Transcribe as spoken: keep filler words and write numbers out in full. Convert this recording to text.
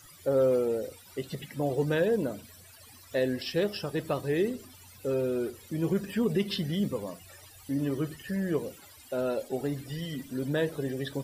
euh, est typiquement romaine. Elle cherche à réparer euh, une rupture d'équilibre, une rupture, euh, aurait dit le maître des jurisconsultes,